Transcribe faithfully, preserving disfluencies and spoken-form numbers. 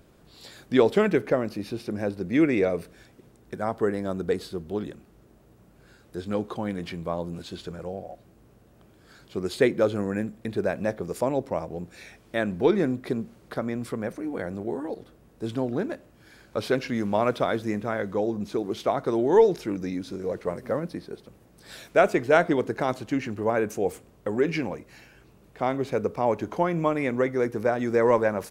The alternative currency system has the beauty of it operating on the basis of bullion. There's no coinage involved in the system at all. So the state doesn't run in, into that neck of the funnel problem, and bullion can come in from everywhere in the world. There's no limit. Essentially, you monetize the entire gold and silver stock of the world through the use of the electronic currency system. That's exactly what the Constitution provided for originally. Congress had the power to coin money and regulate the value thereof, and